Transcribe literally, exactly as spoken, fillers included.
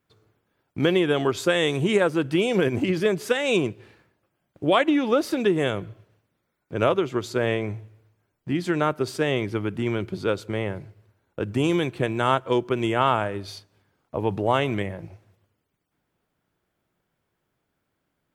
Many of them were saying, he has a demon, he's insane. Why do you listen to him? And others were saying, these are not the sayings of a demon-possessed man. A demon cannot open the eyes of a blind man.